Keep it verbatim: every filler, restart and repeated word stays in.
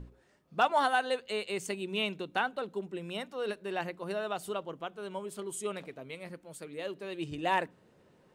Vamos a darle eh, eh, seguimiento tanto al cumplimiento de la, de la recogida de basura por parte de Móvil Soluciones, que también es responsabilidad de ustedes vigilar